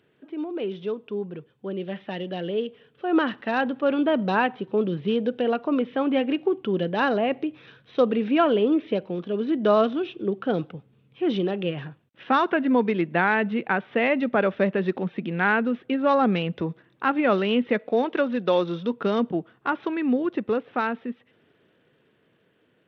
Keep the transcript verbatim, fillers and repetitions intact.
No último mês de outubro, o aniversário da lei foi marcado por um debate conduzido pela Comissão de Agricultura da Alep sobre violência contra os idosos no campo. Regina Guerra. Falta de mobilidade, assédio para ofertas de consignados, isolamento. A violência contra os idosos do campo assume múltiplas faces